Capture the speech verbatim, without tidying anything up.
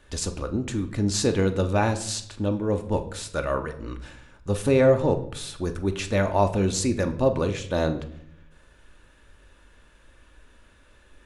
discipline to consider the vast number of books that are written, the fair hopes with which their authors see them published, and